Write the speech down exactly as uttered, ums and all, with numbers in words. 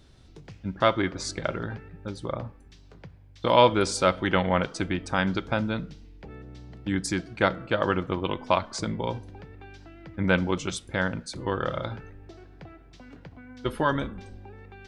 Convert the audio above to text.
and probably the scatter as well. So all of this stuff, we don't want it to be time dependent. You would see it got, got rid of the little clock symbol, and then we'll just parent or uh, deform it.